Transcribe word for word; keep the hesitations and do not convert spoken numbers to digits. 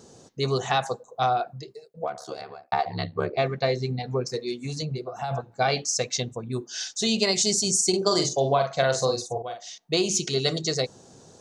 They will have a uh, whatsoever ad network, advertising networks that you're using, they will have a guide section for you. So you can actually see single is for what, carousel is for what. Basically, let me just